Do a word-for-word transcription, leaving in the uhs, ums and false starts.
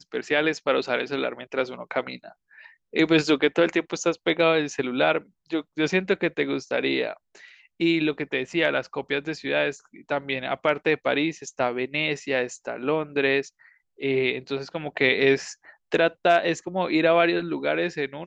especiales para usar el celular mientras uno camina. Y pues tú que todo el tiempo estás pegado al celular, yo, yo siento que te gustaría. Y lo que te decía, las copias de ciudades, también aparte de París, está Venecia, está Londres, eh, entonces como que es, trata, es como ir a varios lugares en uno